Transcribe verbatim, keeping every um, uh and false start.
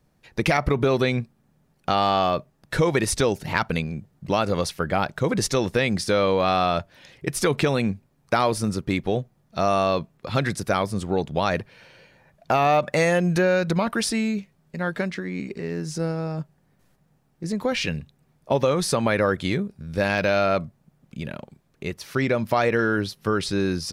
The Capitol building, uh, COVID is still happening. A lot of us forgot. COVID is still a thing. So uh, it's still killing thousands of people, uh, hundreds of thousands worldwide. Uh, and uh, democracy in our country is uh, is in question. Although some might argue that, uh, you know, it's freedom fighters versus